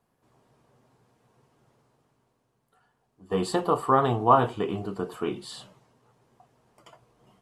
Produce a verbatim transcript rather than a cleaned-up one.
They set off running wildly into the trees.